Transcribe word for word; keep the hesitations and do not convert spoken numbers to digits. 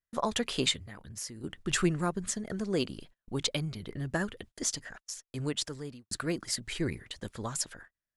altercation now ensued between Robinson and the lady, which ended in a bout at fisticuffs, in which the lady was greatly superior to the philosopher.